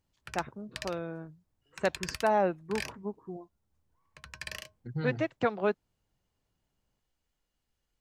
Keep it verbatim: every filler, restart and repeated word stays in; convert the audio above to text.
Par contre, euh, ça pousse pas euh, beaucoup, beaucoup. Mmh. Peut-être qu'en Bretagne,